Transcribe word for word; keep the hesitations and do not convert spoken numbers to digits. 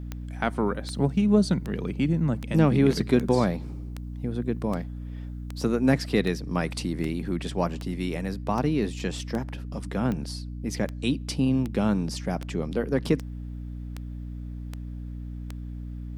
avarice. Well, he wasn't really. He didn't like. No, he was a good kids. boy. He was a good boy. So the next kid is Mike T V, who just watches T V, and his body is just strapped of guns. He's got eighteen guns strapped to him. They're, they're kids.